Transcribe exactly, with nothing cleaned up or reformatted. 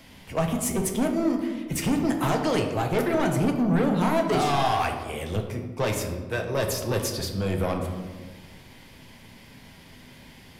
Like, it's it's getting it's getting ugly. Like, everyone's hitting real hard this year. Oh, yeah, look, Gleeson, that, let's, let's just move on from...